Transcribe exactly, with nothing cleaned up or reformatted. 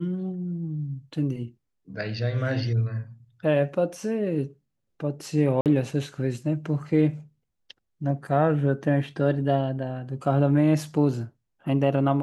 Hum, entendi. Daí já imagino, né? É, pode ser, pode ser óleo, essas coisas, né? Porque, no caso, eu tenho a história da, da, do carro da minha esposa. Ainda era namorada.